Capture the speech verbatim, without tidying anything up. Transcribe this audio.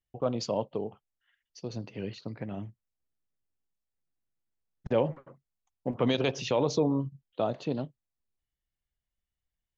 Organisator. So in die Richtung, genau. Ja, und bei mir dreht sich alles um die I T, ne?